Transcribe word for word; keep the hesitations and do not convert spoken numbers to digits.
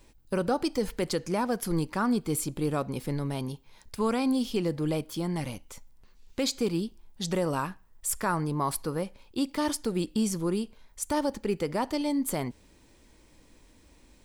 Родопите впечатляват с уникалните си природни феномени, творени хилядолетия наред. Пещери, ждрела, скални мостове и карстови извори стават притегателен център.